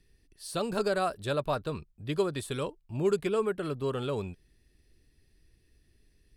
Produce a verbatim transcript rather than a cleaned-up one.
సంఘగరా జలపాతం దిగువ దిశలో మూడు కిలోమీటర్ల దూరంలో ఉంది.